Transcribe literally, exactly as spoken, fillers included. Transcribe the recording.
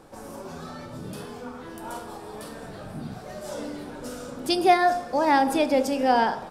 今天我想借着这个